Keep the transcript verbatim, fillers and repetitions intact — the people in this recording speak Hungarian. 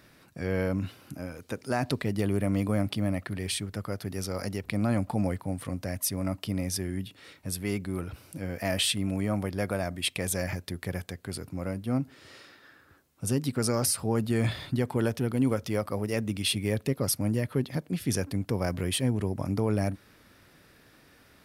Tehát látok egyelőre még olyan kimenekülési utakat, hogy ez a egyébként nagyon komoly konfrontációnak kinéző ügy, ez végül elsímuljon, vagy legalábbis kezelhető keretek között maradjon. Az egyik az az, hogy gyakorlatilag a nyugatiak, ahogy eddig is ígérték, azt mondják, hogy hát mi fizetünk továbbra is euróban, dollár.